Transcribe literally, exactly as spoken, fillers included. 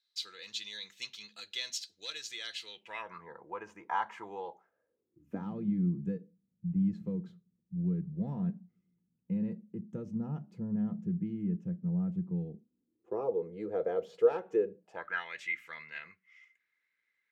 sort of engineering thinking against what is the actual problem here? What is the actual value that these folks would want? And it, it does not turn out to be a technological problem. You have abstracted technology from them,